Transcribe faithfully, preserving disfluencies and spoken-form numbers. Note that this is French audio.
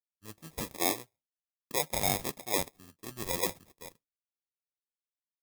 Ne touche pas, quant à la rétroactivité de la loi fiscale.